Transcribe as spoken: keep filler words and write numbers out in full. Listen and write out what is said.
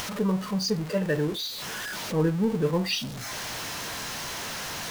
Département français du Calvados, dans le bourg de Ranchy.